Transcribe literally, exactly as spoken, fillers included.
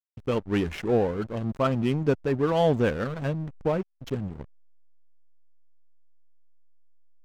He felt reassured on finding that they were all there, and quite genuine.